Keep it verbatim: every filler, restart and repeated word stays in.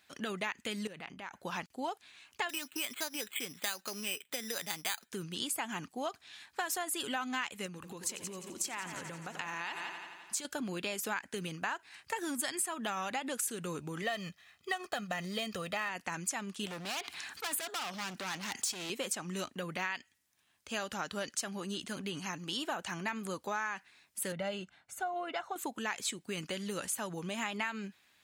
đầu đạn tên lửa đạn đạo của Hàn Quốc, tạo điều kiện cho việc chuyển giao công nghệ tên lửa đạn đạo từ Mỹ sang Hàn Quốc và xoa dịu lo ngại về một cuộc chạy đua vũ trang ở Đông Bắc Á. Trước các mối đe dọa từ miền Bắc, các hướng dẫn sau đó đã được sửa đổi bốn lần, nâng tầm bắn lên tối đa tám trăm ki lô mét và dỡ bỏ hoàn toàn hạn chế về trọng lượng đầu đạn. Theo thỏa thuận trong hội nghị thượng đỉnh Hàn-Mỹ vào tháng năm vừa qua, giờ đây, Seoul đã khôi phục lại chủ quyền tên lửa sau bốn mươi hai năm.